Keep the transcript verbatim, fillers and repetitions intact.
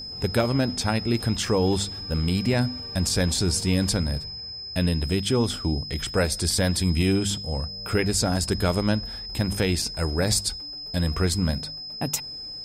The government tightly controls the media and censors the internet, and individuals who express dissenting views or criticize the government can face arrest and imprisonment.